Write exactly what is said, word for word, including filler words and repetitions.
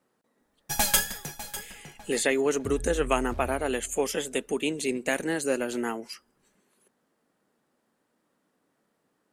Les aigües brutes van a parar a les fosses de purins internes de les naus.